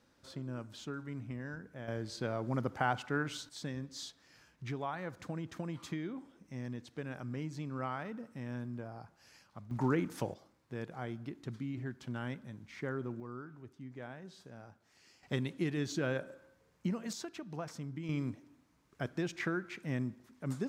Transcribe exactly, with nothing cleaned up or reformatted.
Of serving here as uh, one of the pastors since July of twenty twenty-two, and it's been an amazing ride, and uh, I'm grateful that I get to be here tonight and share the word with you guys. Uh, and it is, uh, you know, it's such a blessing being at this church, and um, this